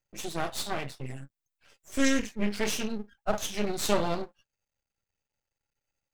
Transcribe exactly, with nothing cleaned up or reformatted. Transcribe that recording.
which is outside here. Food, nutrition, oxygen and so on